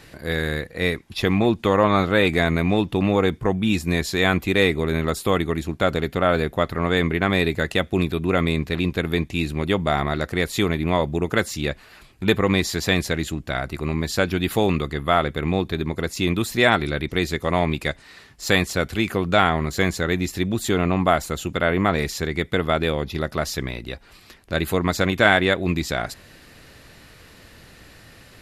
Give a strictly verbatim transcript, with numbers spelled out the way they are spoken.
eh, e c'è molto Ronald Reagan, molto umore pro business e antiregole nello storico risultato elettorale del quattro novembre in America, che ha punito duramente l'interventismo di Obama, la creazione di nuova burocrazia, le promesse senza risultati, con un messaggio di fondo che vale per molte democrazie industriali: la ripresa economica senza trickle down, senza redistribuzione, non basta a superare il malessere che pervade oggi la classe media. La riforma sanitaria, un disastro.